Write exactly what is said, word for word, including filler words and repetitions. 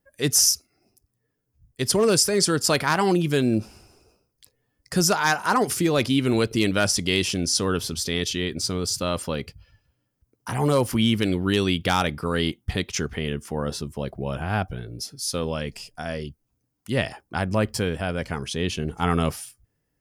it's, it's one of those things where it's like, I don't even, cause I, I don't feel like even with the investigations sort of substantiating some of the stuff, like, I don't know if we even really got a great picture painted for us of like what happens. So like, I, yeah, I'd like to have that conversation. I don't know if